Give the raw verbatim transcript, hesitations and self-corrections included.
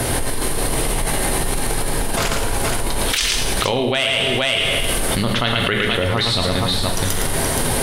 Go away, away. I'm not trying to break your house or something.